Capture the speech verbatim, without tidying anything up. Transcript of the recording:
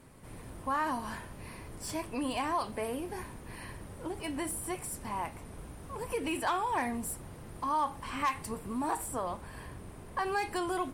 Wow, check me out, babe. Look at this six-pack. Look at these arms, all packed with muscle. I'm like a little